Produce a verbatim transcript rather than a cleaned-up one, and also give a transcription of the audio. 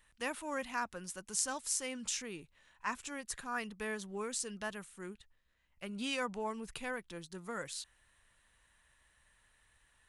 Therefore it happens that the self-same tree, after its kind, bears worse and better fruit, and ye are born with characters diverse.